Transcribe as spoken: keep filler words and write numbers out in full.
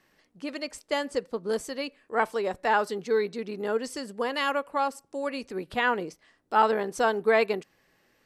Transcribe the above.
Given extensive publicity, roughly a thousand jury duty notices went out across forty-three counties. Father and son Greg and